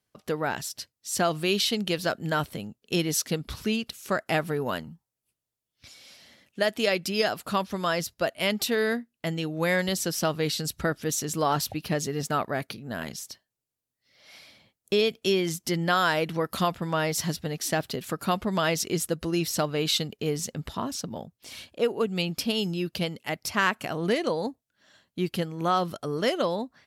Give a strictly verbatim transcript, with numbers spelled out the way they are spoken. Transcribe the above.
the rest. Salvation gives up nothing. It is complete for everyone. Let the idea of compromise but enter, and the awareness of salvation's purpose is lost because it is not recognized. It is denied where compromise has been accepted, for compromise is the belief salvation is impossible. It would maintain you can attack a little, you can love a little,